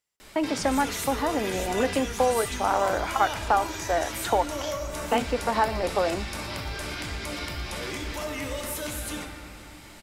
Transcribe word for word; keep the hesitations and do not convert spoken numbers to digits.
Thank you so much for having me. I'm looking forward to our heartfelt uh, talk. Thank you for having me, Pauline.